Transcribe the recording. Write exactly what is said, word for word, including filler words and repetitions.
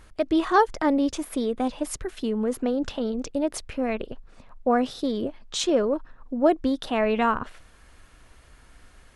It behoved Undie to see that his perfume was maintained in its purity, or he, Chu, would be carried off.